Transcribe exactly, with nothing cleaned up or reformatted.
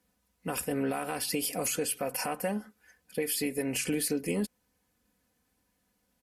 Nachdem Lara sich ausgespart hatte, rief sie den Schlüsseldienst